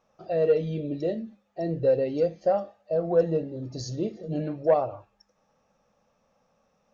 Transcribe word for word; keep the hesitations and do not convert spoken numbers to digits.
Anwa ara yimlen anda ara yaf-aɣ awalen n tezlit n Newwara?